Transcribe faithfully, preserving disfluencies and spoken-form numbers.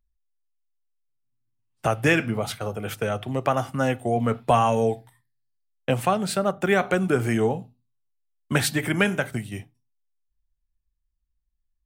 τα ντέρμπι βασικά τα τελευταία του, με Παναθηναϊκό, με ΠΑΟΚ, εμφάνισε ένα τρία πέντε δύο με συγκεκριμένη τακτική.